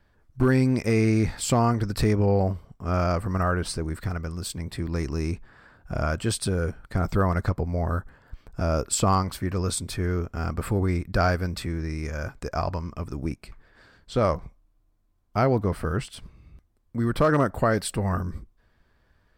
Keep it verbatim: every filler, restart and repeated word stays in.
bring a song to the table uh, from an artist that we've kind of been listening to lately, uh, just to kind of throw in a couple more uh, songs for you to listen to uh, before we dive into the uh, the album of the week. So I will go first. We were talking about Quiet Storm.